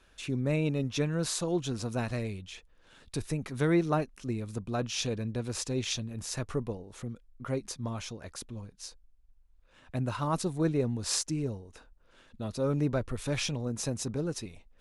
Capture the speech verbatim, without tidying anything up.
humane and generous soldiers of that age, to think very lightly of the bloodshed and devastation inseparable from great martial exploits. And the heart of William was steeled, not only by professional insensibility,